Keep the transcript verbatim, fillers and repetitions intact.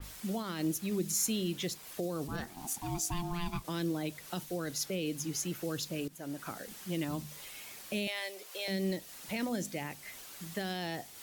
wands, you would see just four wands in the same way that on like a four of spades, you see four spades on the card, you know? And in Pamela's deck, the